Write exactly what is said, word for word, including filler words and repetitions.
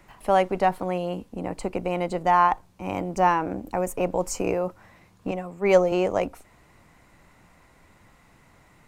I feel like we definitely, you know, took advantage of that, and um, I was able to, you know, really like